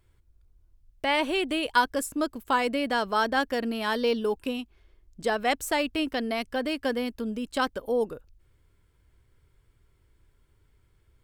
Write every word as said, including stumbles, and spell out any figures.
पैहे दे आकस्मक फायदे दा वा'यदा करने आह्‌ले लोकें जां वैबसाइटें कन्नै कदें कदें तुं'दी झत्त होग।